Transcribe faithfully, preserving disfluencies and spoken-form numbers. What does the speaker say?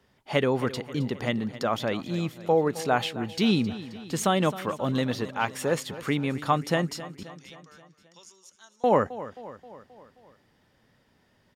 Head over to independent.ie forward slash redeem to sign up for unlimited access to premium content or